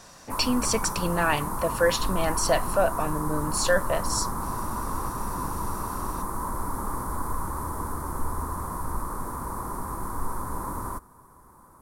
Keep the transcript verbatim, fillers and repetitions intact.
In nineteen sixty-nine, the first man set foot on the moon's surface.